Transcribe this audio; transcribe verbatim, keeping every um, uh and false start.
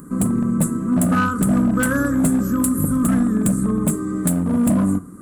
Dar-me um beijo, um sorriso.